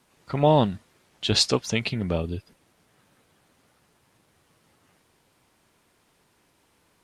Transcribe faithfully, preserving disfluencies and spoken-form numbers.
Come on, just stop thinking about it.